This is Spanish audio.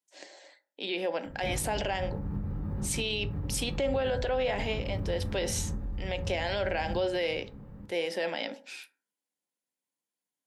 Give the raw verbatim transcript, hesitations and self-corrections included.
Y yo dije, bueno, ahí está el rango. Si, si tengo el otro viaje, entonces pues me quedan los rangos de, de eso de Miami.